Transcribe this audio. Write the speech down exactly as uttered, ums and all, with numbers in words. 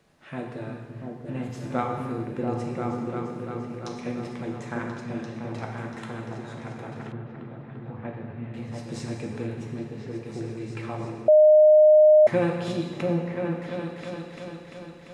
had uh, an empty battlefield ability, came to play tap, tap, tap, or had a specific ability to pull these colours.